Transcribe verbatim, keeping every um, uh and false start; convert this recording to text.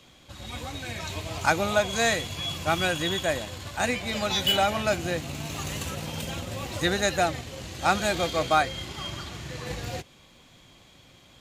আগুন লাগছে আমরা জীবিতায় আরে কি মসজিদ ছিল আগুন লাগছে জীবিত যেতাম আমরা ভাই